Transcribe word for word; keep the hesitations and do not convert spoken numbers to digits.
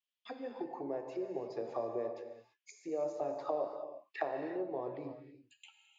های حکومتی متفاوت، سیاست‌ها، تأمین مالی